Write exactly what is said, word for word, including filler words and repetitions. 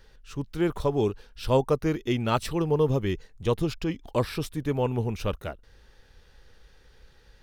সূত্রের খবর, শওকতের এই নাছোড় মনোভাবে যথেষ্টই অস্বস্তিতে মনমোহন সরকার